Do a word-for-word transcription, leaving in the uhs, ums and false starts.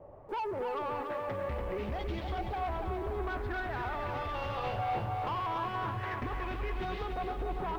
Nimejipata mimi macho yao. Ah, mambo kitu mambo kwa